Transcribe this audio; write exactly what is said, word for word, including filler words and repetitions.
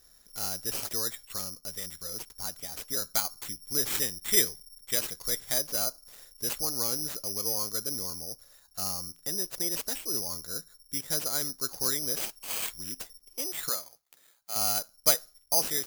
Uh, this is George from Avenge Bros, the podcast you're about to listen to. Just a quick heads up, this one runs a little longer than normal, um, and it's made especially longer because I'm recording this sweet intro. Uh, but all seriousness